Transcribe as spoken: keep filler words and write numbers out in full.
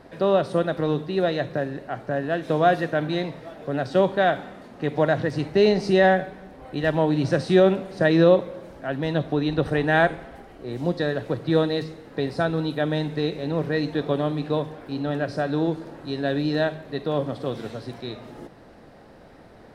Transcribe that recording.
Toda zona productiva y hasta el, hasta el Alto Valle también con la soja, que por la resistencia y la movilización se ha ido al menos pudiendo frenar eh, muchas de las cuestiones, pensando únicamente en un rédito económico y no en la salud y en la vida de todos nosotros. Así que